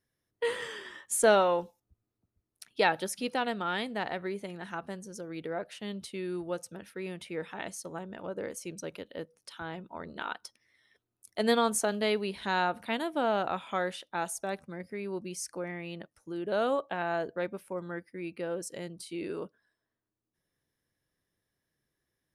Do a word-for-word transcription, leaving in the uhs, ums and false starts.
So, yeah, just keep that in mind that everything that happens is a redirection to what's meant for you and to your highest alignment, whether it seems like it at the time or not. And then on Sunday, we have kind of a, a harsh aspect. Mercury will be squaring Pluto uh, right before Mercury goes into